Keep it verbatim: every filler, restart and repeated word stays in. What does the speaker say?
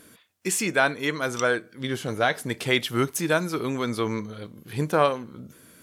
Ist sie dann eben, also weil, wie du schon sagst, Nick Cage wirkt sie dann so irgendwo in so einem Hinter,